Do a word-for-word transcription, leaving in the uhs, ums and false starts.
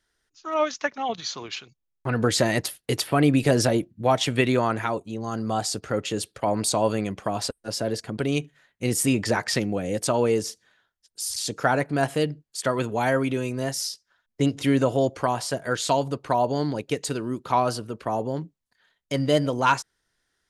It's not always a technology solution. one hundred percent. It's it's funny because I watched a video on how Elon Musk approaches problem solving and process at his company, and it's the exact same way. It's always Socratic method. Start with why are we doing this? Think through the whole process or solve the problem, like get to the root cause of the problem. And then the last